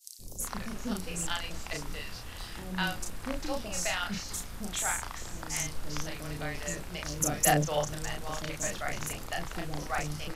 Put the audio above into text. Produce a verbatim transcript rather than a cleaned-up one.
something unexpected. Um, talking about tracks, and so you want to go to Mexico, that's awesome, and Wild Hippos Racing, that's a great thing